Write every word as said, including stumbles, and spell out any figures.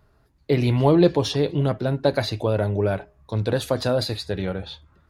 El inmueble posee una planta casi cuadrangular, con tres fachadas exteriores.